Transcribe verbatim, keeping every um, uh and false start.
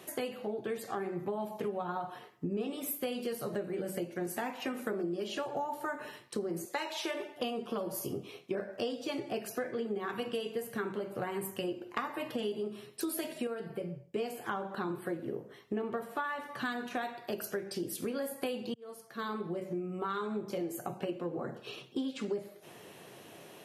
Stakeholders are involved throughout many stages of the real estate transaction, from initial offer to inspection and closing. Your agent expertly navigates this complex landscape, advocating to secure the best outcome for you. Number five, contract expertise. Real estate deals come with mountains of paperwork, each with